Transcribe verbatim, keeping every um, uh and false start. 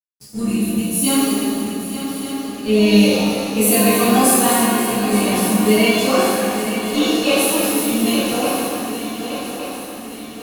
jurisdicción, eh, que se reconozcan eh, sus derechos y que sus instrumentos